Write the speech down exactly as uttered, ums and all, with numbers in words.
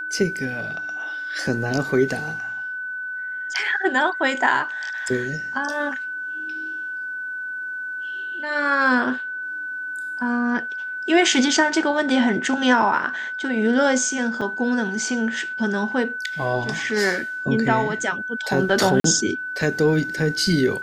这个很难回答。很难回答对啊。那啊，因为实际上这个问题很重要啊，就娱乐性和功能性是可能会哦就是引导我，OK，讲不它同的东同西。它都它既有